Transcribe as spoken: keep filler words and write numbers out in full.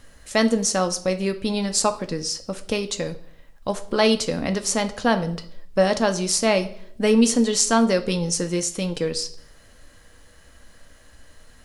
fend themselves by the opinion of Socrates, of Cato, of Plato, and of Saint Clement, but, as you say, they misunderstand the opinions of these thinkers.